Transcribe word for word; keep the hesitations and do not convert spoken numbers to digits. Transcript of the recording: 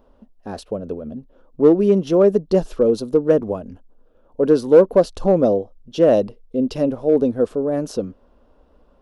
asked one of the women. "Will we enjoy the death throes of the Red One? Or does Lorquas Tomel, Jed, intend holding her for ransom?"